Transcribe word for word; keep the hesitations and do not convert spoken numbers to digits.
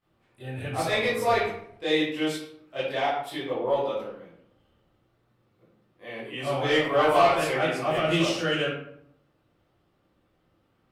in himself. I think it's like they just adapt to the world that they're in. And he's oh, a big I robot. Thought, they, I, I thought he straight up